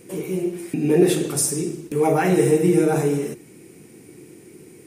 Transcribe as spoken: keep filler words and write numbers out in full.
لكن ماناش نقصري. الوضعية هذه راهي